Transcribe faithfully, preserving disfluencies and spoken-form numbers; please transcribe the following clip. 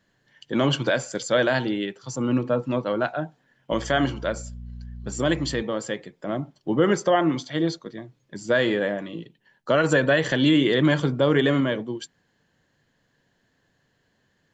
لان هو مش متاثر سواء الاهلي اتخصم منه ثلاث نقط او لا، هو فعلا مش متاثر. بس الزمالك مش هيبقى ساكت تمام، وبيراميدز طبعا مستحيل يسكت. يعني ازاي يعني قرار زي ده يخليه يا اما ياخد الدوري يا اما ما ياخدوش.